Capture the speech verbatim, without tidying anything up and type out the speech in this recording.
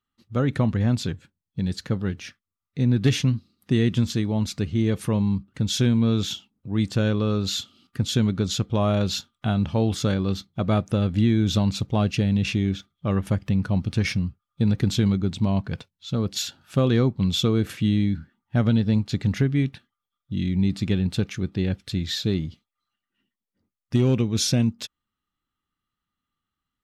very comprehensive in its coverage. In addition, the agency wants to hear from consumers, retailers, consumer goods suppliers, and wholesalers about their views on supply chain issues are affecting competition in the consumer goods market. So it's fairly open. So if you have anything to contribute, you need to get in touch with the F T C. The order was sent